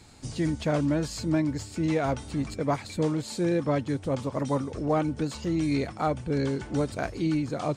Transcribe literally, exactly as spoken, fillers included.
جيم تشارمرز منغستي ابتي صباح سولس باجيتو ابزقربل وان بزحي اب وصاي